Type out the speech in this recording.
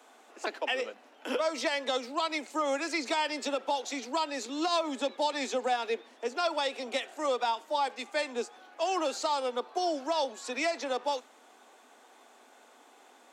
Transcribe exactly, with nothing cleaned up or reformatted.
It's a compliment. Grosjean goes running through, and as he's going into the box, he's run, there's loads of bodies around him. There's no way he can get through about five defenders. All of a sudden, the ball rolls to the edge of the box.